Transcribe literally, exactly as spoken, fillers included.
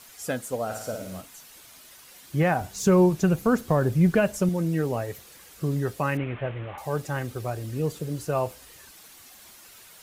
since the last seven months? Yeah. So to the first part, if you've got someone in your life who you're finding is having a hard time providing meals for themselves,